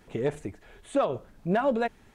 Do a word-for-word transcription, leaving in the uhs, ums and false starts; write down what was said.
Okay, f six. So now black